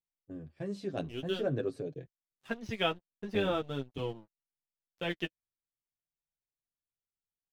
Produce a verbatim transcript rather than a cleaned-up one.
응, 한 시간, 한 요즘 시간 내로 써야 돼. 한 시간? 한 응. 시간은 좀 짧게